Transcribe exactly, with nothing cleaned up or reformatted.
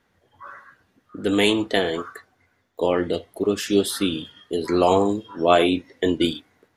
The main tank, called the Kuroshio-C, is long, wide and deep.